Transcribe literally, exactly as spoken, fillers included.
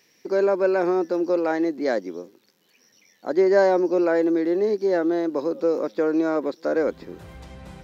कहला बेला हाँ तुमको लाइन दिया जीवो आज जाए हमको लाइन मिलनी कि आम बहुत अचरणीय अवस्था अच्छू।